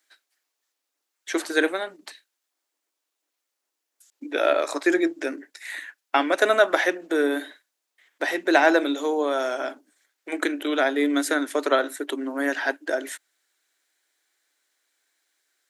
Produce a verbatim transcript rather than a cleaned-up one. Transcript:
شفت ذا ريفننت؟ ده خطير جدا. عامة أنا بحب بحب العالم اللي هو ممكن تقول عليه مثلا الفترة ألف وتمنمية لحد ألف.